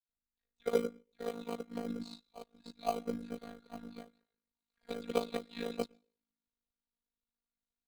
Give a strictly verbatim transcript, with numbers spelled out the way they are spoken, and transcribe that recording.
There, there are a lot of moments of this album that are kind of like, there are like, yeah, that's